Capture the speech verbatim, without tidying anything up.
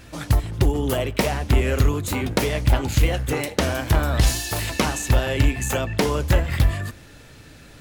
У ларька беру тебе конфеты, ага, о своих заботах.